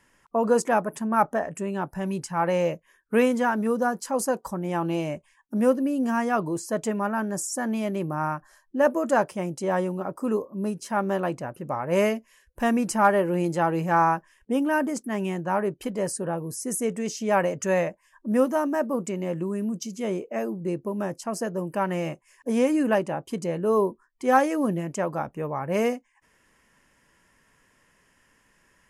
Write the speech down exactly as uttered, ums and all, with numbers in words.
August လပထမပတ်အတွင်းကဖမ်းမိထားတဲ့ Ranger အမျိုးသား၆၇ယောက်နဲ့အမျိုးသမီး၅ယောက်ကိုစက်တင်ဘာလ၂၂ရက်နေ့မှာလက်ပုတ်တာခိုင်တရားရုံးကအခုလိုအမိန့်ချမှတ်လိုက်တာဖြစ်ပါတယ်။ဖမ်းမိထားတဲ့ Ranger တွေဟာဘင်္ဂလားဒေ့ရှ်နိုင်ငံသားတွေဖြစ်တဲ့ဆိုတာကိုစစ်ဆေးတွေ့ရှိရတဲ့အတွက်အမျိုးသားမှတ်ပုံတင်တဲ့လူဝင်မှုကြီးကြပ်ရေးအက်ဥပဒေပုံမှန်၆၃ကနဲ့အရေးယူလိုက်တာဖြစ်တယ်လို့တရားရေးဝန်ထမ်းတယောက်ကပြောပါတယ်။